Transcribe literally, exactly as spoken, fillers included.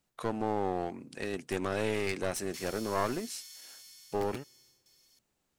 como el tema de las energías renovables por